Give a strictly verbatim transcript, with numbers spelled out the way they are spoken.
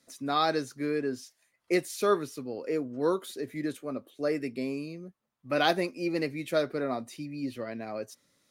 It's not as good as it's serviceable. It works if you just want to play the game. But I think even if you try to put it on T Vs right now, it's